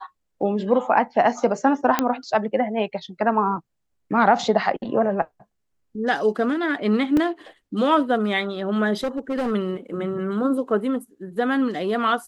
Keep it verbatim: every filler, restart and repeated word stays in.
ومش بروفقات في اسيا، بس انا الصراحه ما رحتش قبل كده هناك، عشان كده ما ما اعرفش ده حقيقي ولا لا. لا، وكمان ع- ان احنا معظم، يعني هم شافوا كده من من منذ قديم الزمن، من ايام عصر